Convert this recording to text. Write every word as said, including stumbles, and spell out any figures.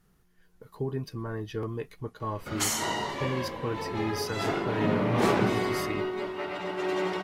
According to manager Mick McCarthy, Kenny's qualities as a player are plain to see.